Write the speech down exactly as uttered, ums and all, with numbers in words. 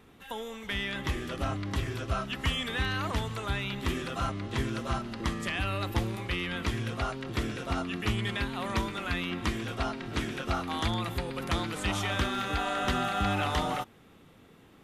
Phone bill, doodle-bop, doodle-bop. You've been an hour on the line, doodle-bop, doodle-bop. Telephone bill, doodle-bop, doodle-bop. You've been an hour on the line, doodle-bop, doodle-bop. On a four-bit conversation.